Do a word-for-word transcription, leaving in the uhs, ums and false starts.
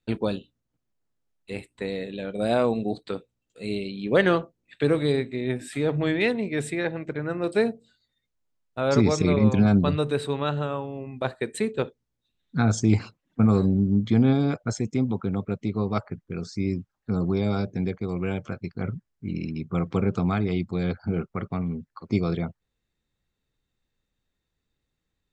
tal cual. Este, la verdad, un gusto. Eh, y bueno, espero que, que sigas muy bien y que sigas entrenándote. A ver Sí, seguiré cuándo, entrenando. cuándo te sumas a un basquetcito. Ah, sí. Bueno, yo no, hace tiempo que no practico básquet, pero sí eh, voy a tener que volver a practicar y para poder retomar y ahí poder jugar con, contigo, Adrián.